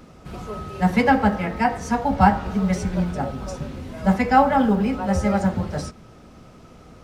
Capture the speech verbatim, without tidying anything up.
De fet, el patriarcat s'ha ocupat d'invisibilitzar-les, de fer caure en l'oblit les seves aportacions.